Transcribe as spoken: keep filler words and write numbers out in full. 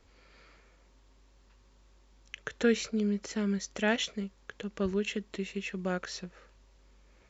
кто снимет самый страшный кто получит тысячу баксов